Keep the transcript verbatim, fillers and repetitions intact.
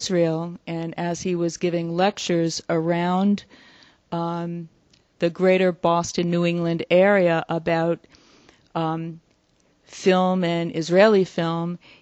Israel, and as he was giving lectures around um, the greater Boston, New England area about um, film and Israeli film,